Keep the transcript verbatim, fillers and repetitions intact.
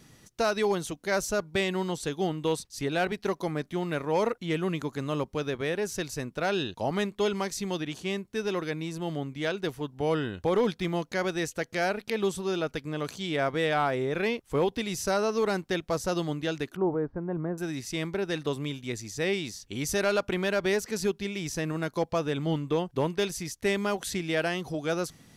estadio o en su casa ve en unos segundos si el árbitro cometió un error y el único que no lo puede ver es el central, comentó el máximo dirigente del Organismo Mundial de Fútbol. Por último, cabe destacar que el uso de la tecnología V A R fue utilizada durante el pasado Mundial de Clubes en el mes de diciembre del dos mil dieciséis y será la primera vez que se utiliza en una Copa del Mundo donde el sistema auxiliará en jugadas